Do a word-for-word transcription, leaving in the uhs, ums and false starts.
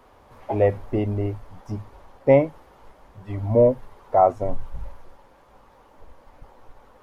Les bénédictins du mont Kazin.